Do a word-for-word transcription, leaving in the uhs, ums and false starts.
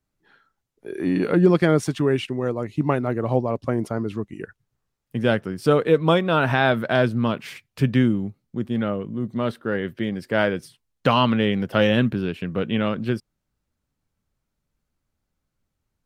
you're looking at a situation where like he might not get a whole lot of playing time his rookie year. Exactly. So it might not have as much to do with, you know, Luke Musgrave being this guy that's dominating the tight end position, but, you know, just